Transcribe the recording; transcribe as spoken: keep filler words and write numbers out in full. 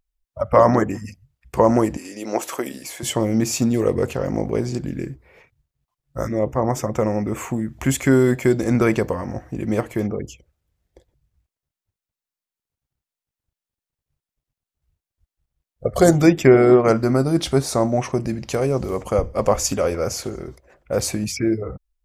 Apparemment, il est, apparemment, il est, il est monstrueux. Il se fait surnommer Messinho là-bas, carrément au Brésil. Il est... Ah non, apparemment, c'est un talent de fou. Plus que, que Hendrick, apparemment. Il est meilleur que Hendrick. Après, Hendrick, euh, Real de Madrid, je sais pas si c'est un bon choix de début de carrière. De, après, à, à part s'il arrive à se, à se hisser. euh,